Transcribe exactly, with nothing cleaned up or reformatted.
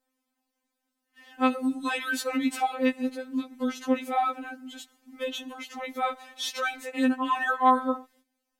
Uh, later it's going to be taught in, in, in verse twenty-five, and I just mentioned verse twenty-five. Strength and honor are her